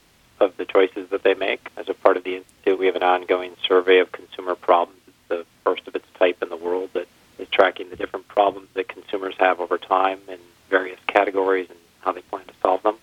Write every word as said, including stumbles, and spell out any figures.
of the choices that they make. As a part of the Institute, we have an ongoing survey of consumer problems. It's the first of its type in the world that is tracking the different problems that consumers have over time in various categories and how they plan to solve them.